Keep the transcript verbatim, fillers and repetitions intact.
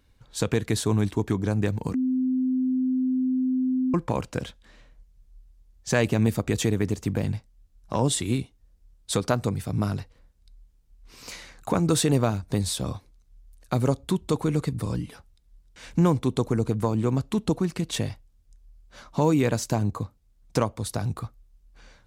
saper che sono il tuo più grande amore. Cole Porter, sai che a me fa piacere vederti bene. Oh sì, soltanto mi fa male. Quando se ne va, pensò, avrò tutto quello che voglio. Non tutto quello che voglio, ma tutto quel che c'è. Hoy era stanco, troppo stanco.